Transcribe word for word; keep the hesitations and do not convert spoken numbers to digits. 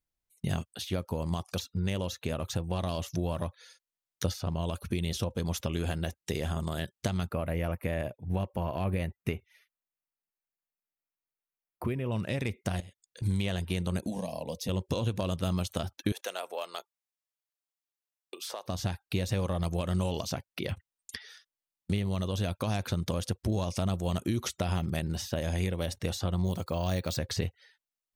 ja Jako on matkas neloskierroksen varausvuoro. Tuossa samalla Quinnin sopimusta lyhennettiin ja hän on tämän kauden jälkeen vapaa-agentti. Quinnilla on erittäin mielenkiintoinen ura ollut. Siellä on tosi paljon tämmöistä, että yhtenä vuonna sata säkkiä, seuraavana vuonna nolla säkkiä. Viime vuonna tosiaan kahdeksantoista pilkku viisi, tänä vuonna yksi tähän mennessä ja hirveästi ei ole saanut muutakaan aikaiseksi.